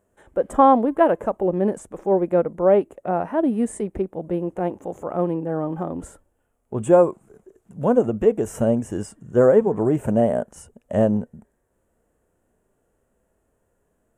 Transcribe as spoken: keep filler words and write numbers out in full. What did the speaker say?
But Tom, we've got a couple of minutes before we go to break. Uh, how do you see people being thankful for owning their own homes? Well, Joe, one of the biggest things is they're able to refinance, and